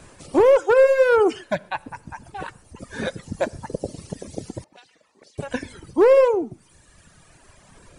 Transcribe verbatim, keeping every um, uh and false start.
Woohoo! Woo!